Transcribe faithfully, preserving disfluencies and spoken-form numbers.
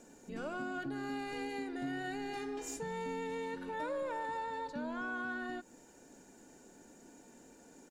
Your name in secret.